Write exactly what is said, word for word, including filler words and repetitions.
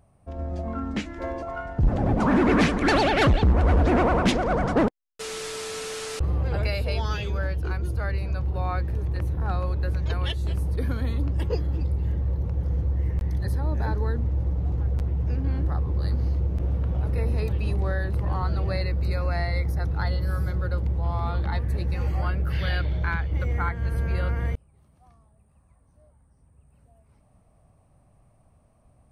Okay, hey viewers, I'm starting the vlog because this hoe doesn't know what she's doing. Is hoe a bad word? Mm-hmm. Probably. Okay, hey B-words, we're on the way to B O A, except I didn't remember to vlog. I've taken one clip at the practice field.